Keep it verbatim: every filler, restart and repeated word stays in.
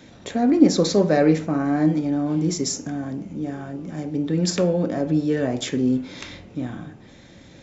Travelling is also very fun you know this is uh ya I've been doing so every year actually ya